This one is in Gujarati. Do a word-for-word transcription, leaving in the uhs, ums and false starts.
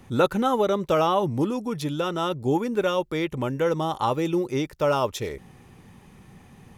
લખનાવરમ તળાવ મુલુગુ જિલ્લાના ગોવિંદરાવપેટ મંડળમાં આવેલું એક તળાવ છે.